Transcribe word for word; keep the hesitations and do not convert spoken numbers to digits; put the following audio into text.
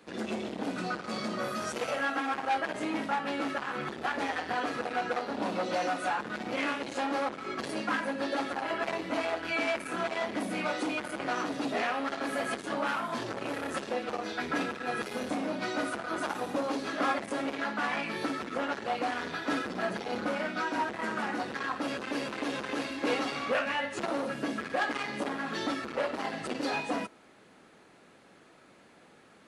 Será uma prova de família, tá merda no clima, todo mundo quer dançar. E não me chamou, se passa do dançar, eu inventei o que isso é, que se vou te ensinar. É uma dança sexual, e não se pegou, mas explodiu, pensando só um pouco. Olha essa minha pai, eu vou pegar, mas eu inteiro pra galera vai tocar. Eu, eu quero te ouvir, eu quero te amar, eu quero te tratar.